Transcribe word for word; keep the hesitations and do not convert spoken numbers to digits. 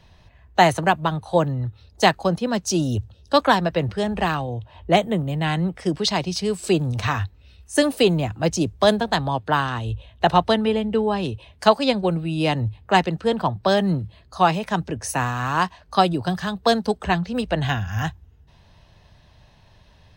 แต่สำหรับบางคนจากคนที่มาจีบก็กลายมาเป็นเพื่อนเราและหนึ่งในนั้นคือผู้ชายที่ชื่อฟินค่ะซึ่งฟินเนี่ยมาจีบเปิ้ลตั้งแต่ม.ปลายแต่พอเปิ้ลไม่เล่นด้วยเขาก็ยังวนเวียนกลายเป็นเพื่อนของเปิ้ลคอยให้คำปรึกษาคอยอยู่ข้างๆเปิ้ลทุกครั้งที่มีปัญหา